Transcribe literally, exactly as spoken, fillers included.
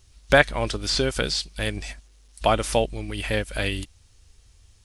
back onto the surface, and by default when we have a